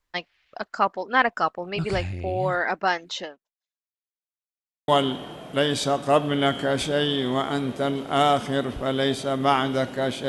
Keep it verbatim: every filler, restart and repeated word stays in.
like a couple, not a couple, maybe like Okay. four, a bunch of. الأول ليس قبلك شيء وأنت الآخر فليس بعدك شيء